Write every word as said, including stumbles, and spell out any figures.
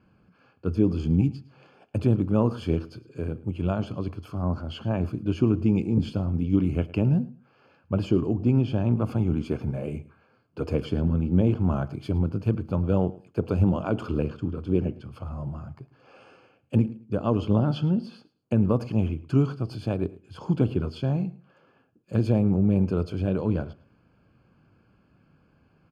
Dat wilden ze niet. En toen heb ik wel gezegd, uh, moet je luisteren, als ik het verhaal ga schrijven, er zullen dingen in staan die jullie herkennen, maar er zullen ook dingen zijn waarvan jullie zeggen, nee, dat heeft ze helemaal niet meegemaakt. Ik zeg, maar dat heb ik dan wel, ik heb daar helemaal uitgelegd hoe dat werkt, een verhaal maken. En ik, de ouders lazen het, en wat kreeg ik terug? Dat ze zeiden, het is goed dat je dat zei. Er zijn momenten dat we zeiden, oh ja,